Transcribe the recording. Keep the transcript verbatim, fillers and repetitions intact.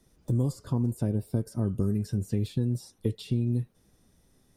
The most common side effects are burning sensations, itching,